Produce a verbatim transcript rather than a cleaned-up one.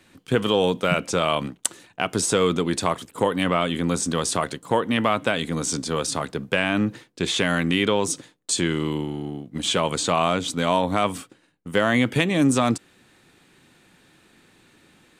pivotal, that um, episode that we talked with Courtney about. You can listen to us talk to Courtney about that. You can listen to us talk to Ben, to Sharon Needles, to Michelle Visage. They all have varying opinions on